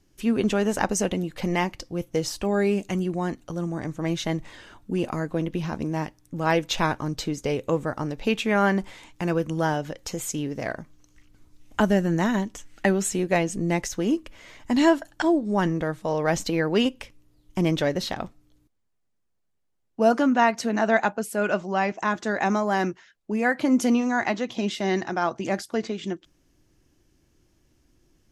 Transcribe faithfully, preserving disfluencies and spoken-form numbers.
If you enjoy this episode and you connect with this story and you want a little more information, we are going to be having that live chat on Tuesday over on the Patreon, and I would love to see you there. Other than that, I will see you guys next week, and have a wonderful rest of your week and enjoy the show. Welcome back to another episode of Life After M L M. We are continuing our education about the exploitation of